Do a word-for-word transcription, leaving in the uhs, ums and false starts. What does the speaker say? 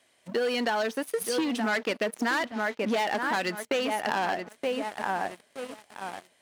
Billion dollars. This is billion huge dollars. Market. That's not market. Yet a crowded space. Uh, space. Uh,